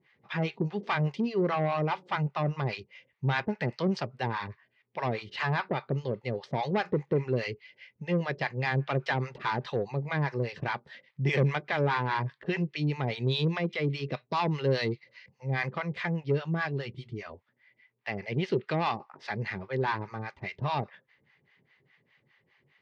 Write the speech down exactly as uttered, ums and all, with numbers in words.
ให้คุณผู้ฟังที่รอรับฟังตอนใหม่มาตั้งแต่ต้นสัปดาห์ปล่อยช้ากว่ากำหนดเนี่ยสองวันเต็มๆเลยเนื่องมาจากงานประจำถาโถมมากๆเลยครับเดือนมกราขึ้นปีใหม่นี้ไม่ใจดีกับต้อมเลยงานค่อนข้างเยอะมากเลยทีเดียวแต่ในที่สุดก็สรรหาเวลามาถ่ายทอด